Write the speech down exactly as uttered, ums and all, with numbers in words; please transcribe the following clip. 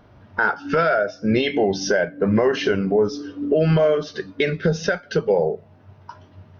At first, Niebuhr said the motion was almost imperceptible.